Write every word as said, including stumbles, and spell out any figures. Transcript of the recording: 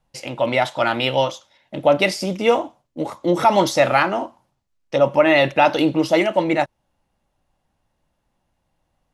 en comidas con amigos, en cualquier sitio, un, un jamón serrano te lo ponen en el plato. Incluso hay una combinación